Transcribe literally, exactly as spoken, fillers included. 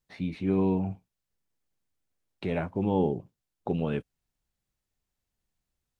ejercicio que era como, como de